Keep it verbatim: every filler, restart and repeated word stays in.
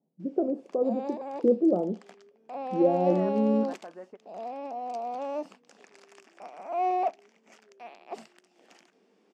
Justamente por causa desse tempo lá, né? E aí... Vai fazer aqui.